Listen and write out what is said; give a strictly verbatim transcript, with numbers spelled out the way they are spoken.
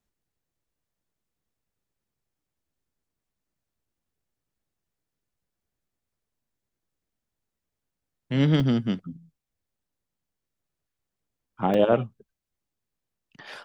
हम्म हम्म हम्म हम्म हम्म। हाँ यार।